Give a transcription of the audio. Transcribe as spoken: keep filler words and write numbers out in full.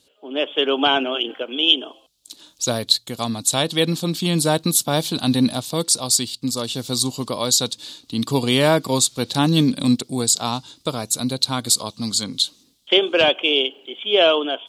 un essere umano in cammino. Seit geraumer Zeit werden von vielen Seiten Zweifel an den Erfolgsaussichten solcher Versuche geäußert, die in Korea, Großbritannien und U S A bereits an der Tagesordnung sind. Sembra che sia una